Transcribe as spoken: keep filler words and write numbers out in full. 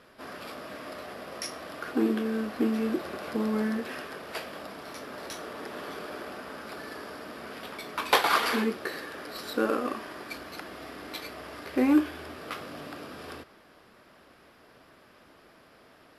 kind of bring it forward. Like so. Okay.